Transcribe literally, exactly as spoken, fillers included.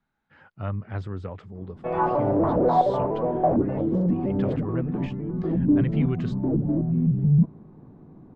um, as a result of all the fumes and soot of the Industrial Revolution. And if you were just